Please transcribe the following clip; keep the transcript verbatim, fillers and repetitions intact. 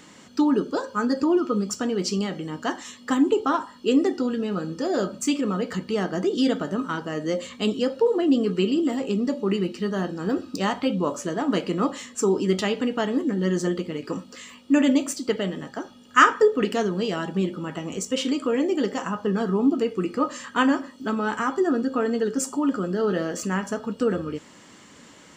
தூளுப்பு. அந்த தூளுப்பு மிக்ஸ் பண்ணி வச்சிங்க அப்படின்னாக்கா கண்டிப்பாக எந்த தூளுமே வந்து சீக்கிரமாகவே கட்டியாகாது, ஈரப்பதம் ஆகாது. அண்ட் எப்போவுமே நீங்கள் வெளியில் எந்த பொடி வைக்கிறதா இருந்தாலும் ஏர்டைட் பாக்ஸில் தான் வைக்கணும். ஸோ இதை ட்ரை பண்ணி பாருங்கள், நல்ல ரிசல்ட் கிடைக்கும். என்னோடய நெக்ஸ்ட் டிப் என்னென்னாக்கா, ஆப்பிள் பிடிக்காதவங்க யாருமே இருக்க மாட்டாங்க. எஸ்பெஷலி குழந்தைகளுக்கு ஆப்பிள்னால் ரொம்பவே பிடிக்கும். ஆனால் நம்ம ஆப்பிளை வந்து குழந்தைங்களுக்கு ஸ்கூலுக்கு வந்து ஒரு ஸ்நாக்ஸாக கொடுத்து விட முடியும்.